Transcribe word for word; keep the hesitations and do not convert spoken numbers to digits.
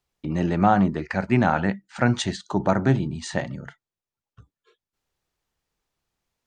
nelle mani del cardinale Francesco Barberini senior.